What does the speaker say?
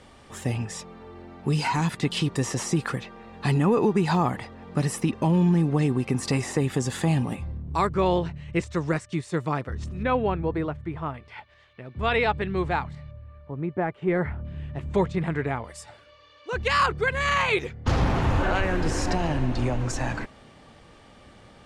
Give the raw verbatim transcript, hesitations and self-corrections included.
Things. We have to keep this a secret. I know it will be hard, but it's the only way we can stay safe as a family. Our goal is to rescue survivors. No one will be left behind. Now buddy up and move out. We'll meet back here at fourteen hundred hours. Look out! Grenade! I understand, young Zachary.